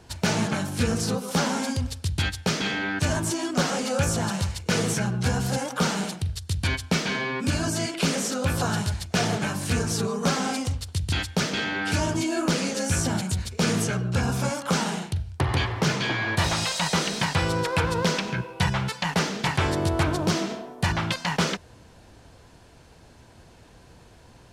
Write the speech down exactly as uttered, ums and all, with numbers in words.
And I feel so fine. Dancing by your side is a perfect crime. Music is so fine, and I feel so right. Can you read the signs? It's a perfect crime.